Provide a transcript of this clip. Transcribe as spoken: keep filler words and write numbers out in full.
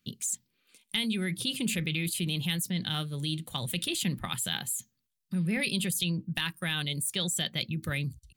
techniques. And you were a key contributor to the enhancement of the lead qualification process. A very interesting background and skill set that you bring.